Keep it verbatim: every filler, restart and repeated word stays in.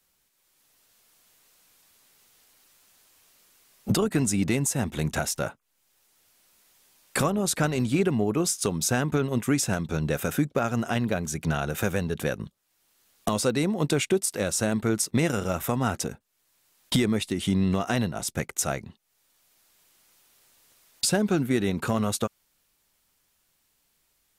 Drücken Sie den Sampling-Taster. Kronos kann in jedem Modus zum Samplen und Resamplen der verfügbaren Eingangssignale verwendet werden. Außerdem unterstützt er Samples mehrerer Formate. Hier möchte ich Ihnen nur einen Aspekt zeigen. Samplen wir den Kronos